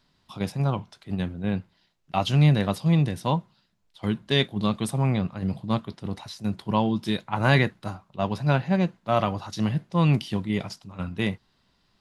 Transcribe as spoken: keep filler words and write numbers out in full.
하게 생각을 어떻게 했냐면은 나중에 내가 성인 돼서 절대 고등학교 삼 학년 아니면 고등학교 때로 다시는 돌아오지 않아야겠다라고 생각을 해야겠다라고 다짐을 했던 기억이 아직도 나는데